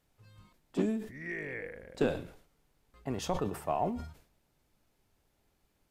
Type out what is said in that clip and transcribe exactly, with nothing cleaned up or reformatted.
Du, te. En in solche gevallen